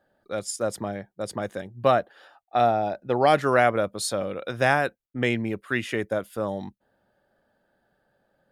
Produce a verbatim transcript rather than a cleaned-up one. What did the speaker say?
That's that's my that's my thing. But uh, the Roger Rabbit episode, that made me appreciate that film